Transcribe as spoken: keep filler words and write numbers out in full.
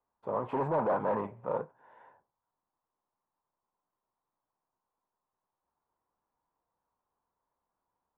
So actually, there's not that many, but